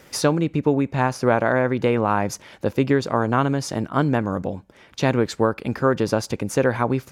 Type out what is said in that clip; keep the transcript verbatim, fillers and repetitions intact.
So many people we pass throughout our everyday lives, the figures are anonymous and unmemorable. Chadwick's work encourages us to consider how we